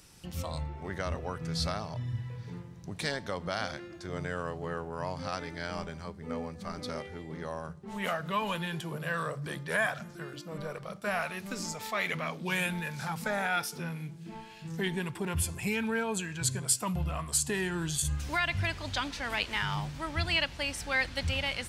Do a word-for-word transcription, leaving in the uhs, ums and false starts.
We got to work this out. We can't go back to an era where we're all hiding out and hoping no one finds out who we are. We are going into an era of big data. There is no doubt about that. It, this is a fight about when and how fast, and are you going to put up some handrails or are you just going to stumble down the stairs? We're at a critical juncture right now. We're really at a place where the data is